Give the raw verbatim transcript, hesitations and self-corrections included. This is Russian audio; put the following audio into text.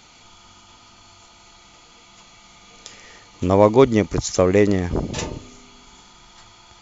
новогоднее представление